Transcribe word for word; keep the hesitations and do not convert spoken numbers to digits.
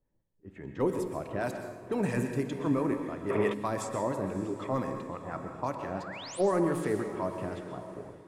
If you enjoyed this podcast, don't hesitate to promote it by giving it five stars and a little comment on Apple Podcasts or on your favorite podcast platform.